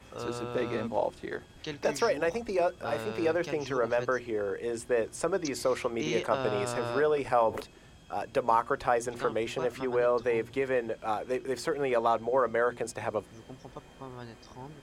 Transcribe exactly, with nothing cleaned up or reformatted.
So there's a big involved here. That's right, and I think the uh, I think the other thing to remember here is that some of these social media companies have really helped uh, democratize information, if you will. They've given, uh, they, they've certainly allowed more Americans to have a